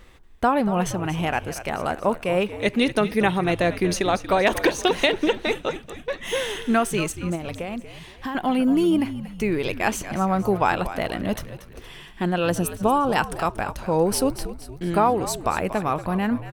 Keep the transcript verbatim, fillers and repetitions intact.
Tämä oli mulle semmoinen herätyskello, että okei. Että nyt on kynähameita ja kynsilakkoa jatkossa. No siis melkein. Hän oli niin tyylikäs, ja mä voin kuvailla teille nyt. Hänellä oli sellaiset vaaleat kapeat housut, mm. kauluspaita, valkoinen,